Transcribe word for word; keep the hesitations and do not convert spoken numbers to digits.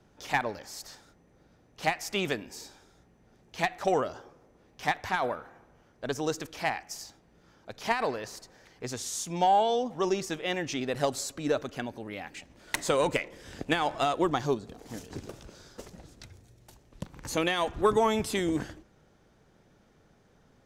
Catalyst, Cat Stevens, Cat Cora, Cat Power. That is a list of cats. A catalyst is a small release of energy that helps speed up a chemical reaction. So, okay, now, uh, where'd my hose go? Here it is. So now we're going to